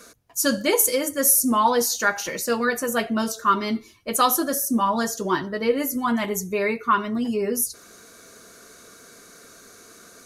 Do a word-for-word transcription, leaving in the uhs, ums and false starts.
So this is the smallest structure. So where it says like most common, it's also the smallest one, but it is one that is very commonly used.